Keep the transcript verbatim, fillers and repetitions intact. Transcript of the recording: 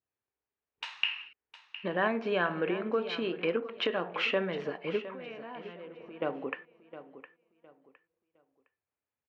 Ni rangi ya muringo ki erikukira kushemeza erikwera nari erikwiragura?